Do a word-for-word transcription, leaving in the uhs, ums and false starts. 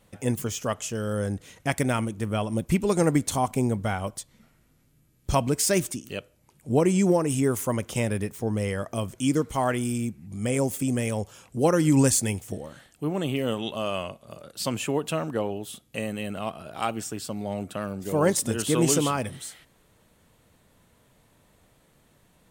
infrastructure and economic development, people are going to be talking about public safety. Yep. What do you want to hear from a candidate for mayor of either party, male, female? What are you listening for? We want to hear uh, some short-term goals and then uh, obviously some long-term goals. For instance, give me some items.